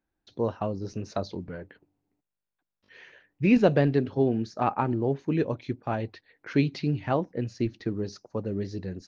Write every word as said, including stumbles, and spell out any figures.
municipal houses in Sasolburg. These abandoned homes are unlawfully occupied, creating health and safety risk for the residents.